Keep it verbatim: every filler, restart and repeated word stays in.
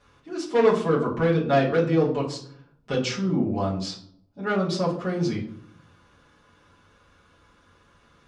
He was full of fervor, prayed at night, read the old books, the true ones, and read himself crazy.